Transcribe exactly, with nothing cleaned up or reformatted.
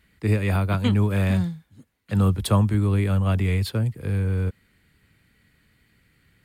det her, jeg har gang i nu, er, mm. er noget betonbyggeri og en radiator, ikke? Øh,